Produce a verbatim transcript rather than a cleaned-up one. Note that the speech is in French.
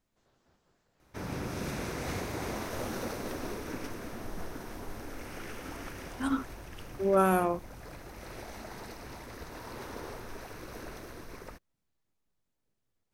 Waouh.